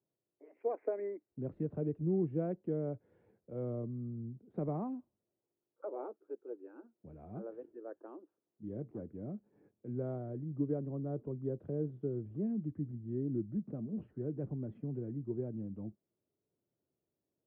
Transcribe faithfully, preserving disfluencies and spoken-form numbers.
Bonsoir Samy. Merci d'être avec nous, Jacques. Euh, euh, ça va? Ça va, très très bien. Voilà. À la veille des vacances. Bien, bien, bien. La Ligue Auvergne-Rhône-Alpes Tanguy treize vient de publier le bulletin mensuel d'information de la Ligue Auvergne. Donc,